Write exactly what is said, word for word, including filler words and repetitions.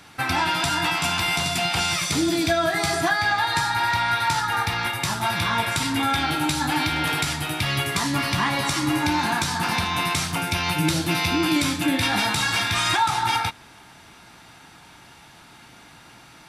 우리 교회에서 한번 하지마 한번 하지마 여기 우리를 들어